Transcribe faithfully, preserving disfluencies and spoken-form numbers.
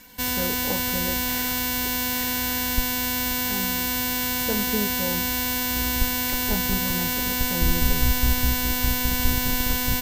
so awkward. Um, some people, some people make it look so easy.